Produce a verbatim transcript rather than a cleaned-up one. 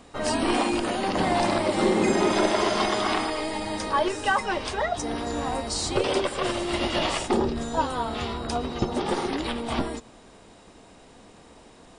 Ayup क्या करता है?